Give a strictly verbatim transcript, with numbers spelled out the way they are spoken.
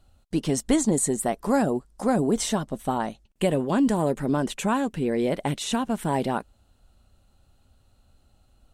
Because businesses that grow, grow with Shopify. Get a one dollar per month trial period at shopify dot com.